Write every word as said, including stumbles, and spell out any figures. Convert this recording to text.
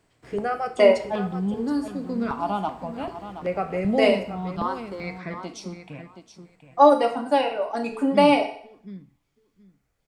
그나마 좀 잘 먹는 소금을 알아놨거든? 내가 메모해서 네. 너한테 갈 때 줄게. 어, 네, 감사해요. 아니, 근데 응. 응.